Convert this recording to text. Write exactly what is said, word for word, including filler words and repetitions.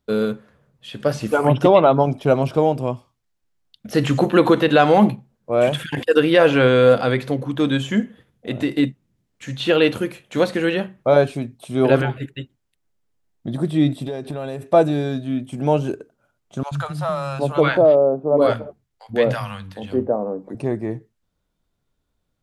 euh, je sais pas, c'est Tu la manges fruité. comment la mangue? Tu la manges comment toi? Tu sais, tu coupes le côté de la mangue, tu te Ouais. fais un quadrillage euh, avec ton couteau dessus et, Ouais, t'es- et tu tires les trucs. Tu vois ce que je veux dire? ouais, tu, tu le C'est la même retournes. technique. Mais du coup, tu, tu, le- tu l'enlèves pas de, du, tu le manges, tu le manges comme ça euh, sur mange la comme Ouais, ça euh, sur la ouais, main. en Ouais, pétard, j'ai envie de te en dire. pétard, là. Ok, ok.